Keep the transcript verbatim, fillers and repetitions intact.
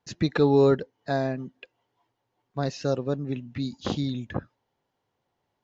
Speak a word, and my servant will be healed.